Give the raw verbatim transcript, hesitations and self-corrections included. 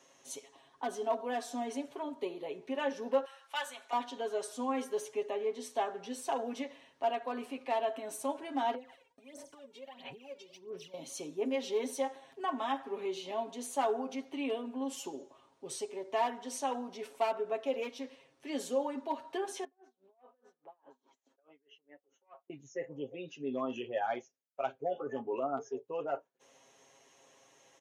As inaugurações em Fronteira e Pirajuba fazem parte das ações da Secretaria de Estado de Saúde para qualificar a atenção primária e expandir a rede de urgência e emergência na macro-região de saúde Triângulo Sul. O secretário de Saúde, Fábio Baquerete, frisou a importância das novas bases. É um investimento forte de cerca de vinte milhões de reais para a compra de ambulância e toda